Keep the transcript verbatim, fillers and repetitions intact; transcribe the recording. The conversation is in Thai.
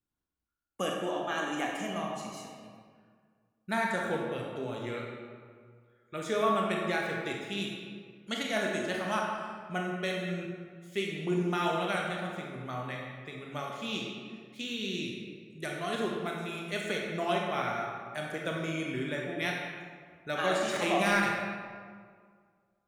เปิดตัวออกมาหรืออยากแค่ลองเฉยๆน่าจะคนเปิดตัวเยอะเราเชื่อว่ามันเป็นยาเสพติดที่ไม่ใช่ยาเสพติดใช้คำว่ามันเป็นสิ่งมึนเมาแล้วกันใช้คำสิ่งมึนเมาในสิ่งมึนเมาที่ที่อย่างน้อยสุดมันมีเอฟเฟกต์น้อยกว่าแอมเฟตามีนหรืออะไรพวกเนี้ยแล้วก็ใช้ง่าย